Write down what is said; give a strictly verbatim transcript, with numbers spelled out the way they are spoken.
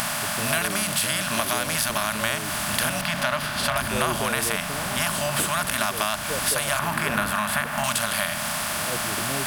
नरमी झील मकामी ज़बान में ढन की तरफ सड़क न होने से ये खूबसूरत इलाका सयाहों की नज़रों से ओझल है।